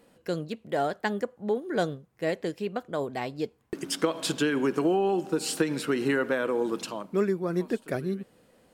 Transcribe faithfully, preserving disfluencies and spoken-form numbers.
cần giúp đỡ tăng gấp bốn lần kể từ khi bắt đầu đại dịch. Nó liên quan đến tất cả những